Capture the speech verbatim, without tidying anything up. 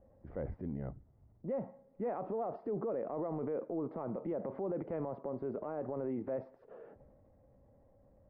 Fest, didn't you? Yeah, yeah, I've, well, I've still got it. I run with it all the time. But yeah, before they became our sponsors, I had one of these vests.